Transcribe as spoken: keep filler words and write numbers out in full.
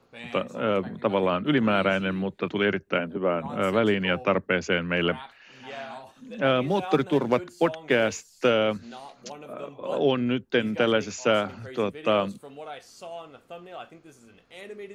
tavallaan ylimääräinen, mutta tuli erittäin hyvään väliin ja tarpeeseen meille. Moottoriturvat podcast on nyt tällaisessa tuota,